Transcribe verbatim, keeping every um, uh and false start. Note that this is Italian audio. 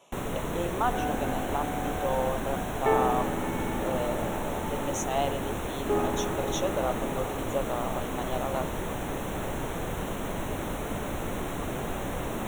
E immagino che nell'ambito in realtà eh, delle serie, dei film, eccetera, eccetera, venga utilizzata in maniera larga.